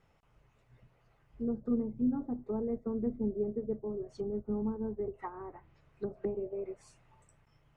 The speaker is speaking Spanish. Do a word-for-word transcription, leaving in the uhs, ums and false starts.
Los tunecinos actuales son descendientes de poblaciones nómadas del Sahara, los bereberes.